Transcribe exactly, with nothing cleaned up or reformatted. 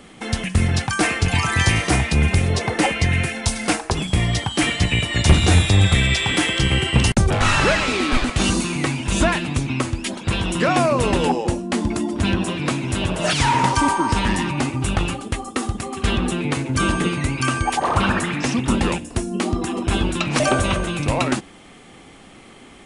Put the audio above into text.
Super jump. Time.